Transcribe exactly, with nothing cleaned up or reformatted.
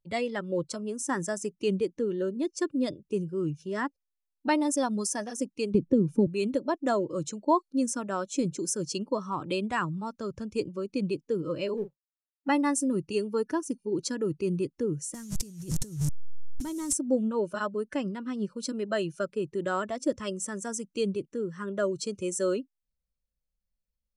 Đây là một trong những sàn giao dịch tiền điện tử lớn nhất chấp nhận tiền gửi fiat. Binance là một sàn giao dịch tiền điện tử phổ biến được bắt đầu ở Trung Quốc nhưng sau đó chuyển trụ sở chính của họ đến đảo Malta thân thiện với tiền điện tử ở e u. Binance nổi tiếng với các dịch vụ trao đổi tiền điện tử sang tiền điện tử. Binance bùng nổ vào bối cảnh năm hai nghìn không trăm mười bảy và kể từ đó đã trở thành sàn giao dịch tiền điện tử hàng đầu trên thế giới.